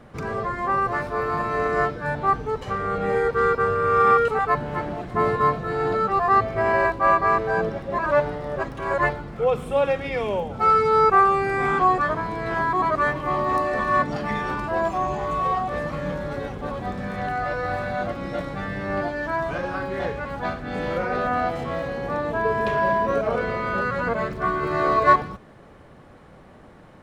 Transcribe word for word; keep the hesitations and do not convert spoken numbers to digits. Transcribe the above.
Oh sole mio!